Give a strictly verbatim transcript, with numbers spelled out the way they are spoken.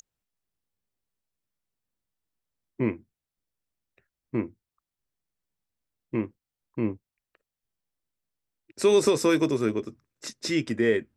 うん。うん。うん。うん。そうそう、そういうこと、そういうこと。ち、地域で